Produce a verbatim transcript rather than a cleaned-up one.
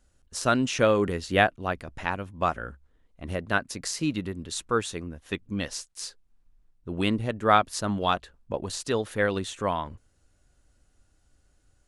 The sun showed as yet like a pat of butter, and had not succeeded in dispersing the thick mists. The wind had dropped somewhat, but was still fairly strong.